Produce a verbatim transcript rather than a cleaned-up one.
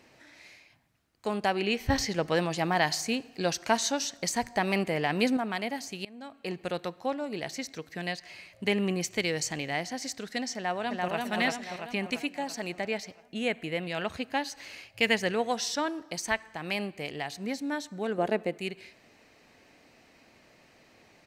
Contabiliza, si lo podemos llamar así, los casos exactamente de la misma manera, siguiendo el protocolo y las instrucciones del Ministerio de Sanidad. Esas instrucciones se elaboran por razones científicas, sanitarias y epidemiológicas, que desde luego son exactamente las mismas, vuelvo a repetir,